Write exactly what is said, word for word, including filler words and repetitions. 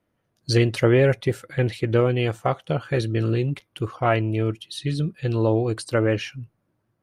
The introvertive anhedonia factor has been linked to high neuroticism and low extraversion.